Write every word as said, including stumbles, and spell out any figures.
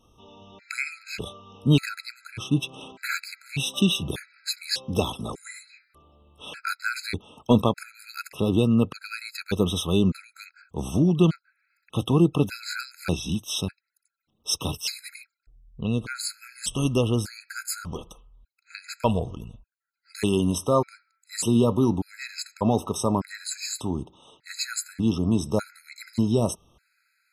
Не шить, вести себя гарно. Он попробовал откровенно поговорить об этом со своим Вудом, который продолжал возиться с картинами. Мне кажется, стоит даже заикаться об этом. Помолвлены. Я и не стал, если я был бы уверен, что помолвка в самом деле существует. Я часто вижу мисс Дарби неясно.